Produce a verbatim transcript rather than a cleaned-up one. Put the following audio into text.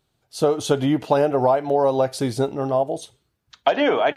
So, so do you plan to write more Alexei Zentner novels? I do. I